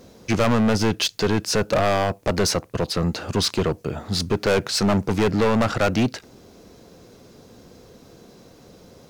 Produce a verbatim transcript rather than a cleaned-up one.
Užíváme mezi čtyřicet a padesát procent ruské ropy. Zbytek se nám povedlo nachradit.